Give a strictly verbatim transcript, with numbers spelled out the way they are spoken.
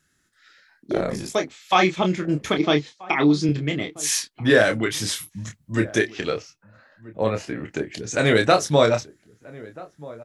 Yeah, because um, it's like five hundred twenty-five thousand minutes. Yeah, which is ridiculous. Honestly, ridiculous. Anyway, that's my... That's, anyway, that's my...